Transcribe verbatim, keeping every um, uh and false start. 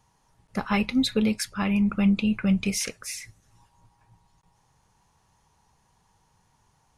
The items will expire in twenty twenty-six.